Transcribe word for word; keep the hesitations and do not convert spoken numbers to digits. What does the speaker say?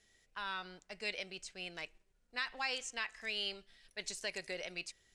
um, a good in-between, like not white, not cream, but just like a good in-between.